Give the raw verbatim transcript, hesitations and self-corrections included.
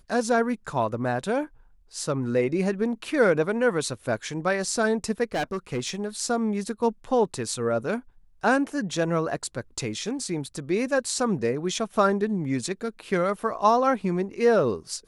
As I recall the matter, some lady had been cured of a nervous affection by a scientific application of some musical poultice or other, and the general expectation seems to be that some day we shall find in music a cure for all our human ills.